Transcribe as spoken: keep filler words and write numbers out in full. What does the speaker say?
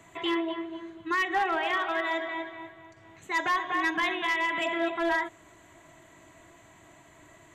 मर्द हो या औरत। सबक नंबर ग्यारह बैतुल क़ियास।